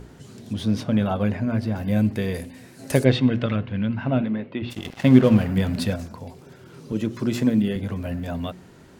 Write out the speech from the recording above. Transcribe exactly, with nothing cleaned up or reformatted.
무슨 선인 악을 행하지 아니한 때에 택하심을 따라 되는 하나님의 뜻이 행위로 말미암지 않고 오직 부르시는 이에게로 말미암아